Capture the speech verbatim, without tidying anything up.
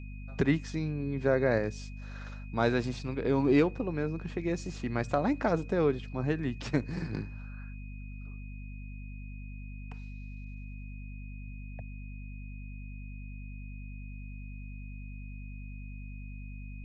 Matrix em V H S. Mas a gente nunca. Eu, eu, pelo menos, nunca cheguei a assistir. Mas tá lá em casa até hoje, tipo uma relíquia.